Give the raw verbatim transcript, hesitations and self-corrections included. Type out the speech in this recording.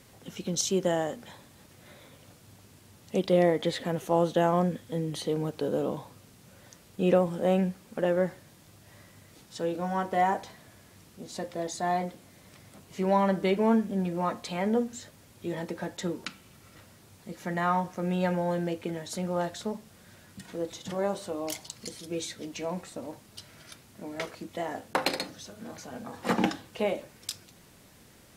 if you can see that right there, it just kind of falls down, and same with the little needle thing, whatever. So you're gonna want that. You set that aside. If you want a big one and you want tandems, you're gonna have to cut two. Like for now, for me, I'm only making a single axle for the tutorial, so this is basically junk, so I'll keep that for something else, I don't know. Okay,